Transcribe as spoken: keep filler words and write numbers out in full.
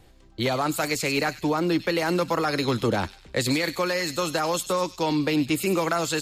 Y avanza que seguirá actuando y peleando por la agricultura. Es miércoles dos de agosto con veinticinco grados